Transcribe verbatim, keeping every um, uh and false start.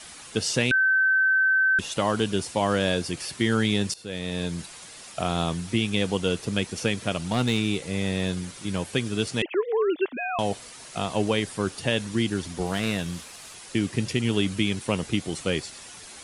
the same started as far as experience and um, being able to, to make the same kind of money and, you know, things of this nature? Or is it now uh, a way for Ted Reader's brand to continually be in front of people's face?